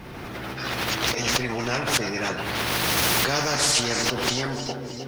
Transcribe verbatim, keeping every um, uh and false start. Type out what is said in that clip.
El Tribunal Federal, cada cierto tiempo,